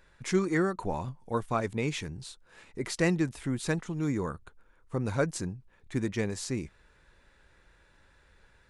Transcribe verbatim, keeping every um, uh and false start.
True Iroquois, or Five Nations, extended through central New York, from the Hudson to the Genesee.